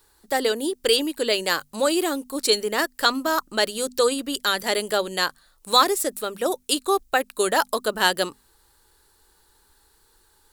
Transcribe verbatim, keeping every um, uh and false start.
కోల్కతాలోని ప్రేమికులైన మొయిరాంగ్కు చెందిన ఖంబా మరియు తోయిబీ ఆధారంగా ఉన్న వారసత్వంలో ఇకోప్ పట్ కూడా ఒక భాగం.